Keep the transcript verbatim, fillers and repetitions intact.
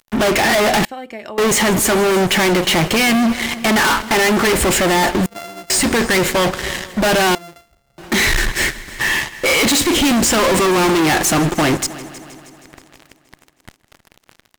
like I, I felt like I always had someone trying to check in, and I, and I'm grateful for that, super grateful, but um, it just became so overwhelming at some point.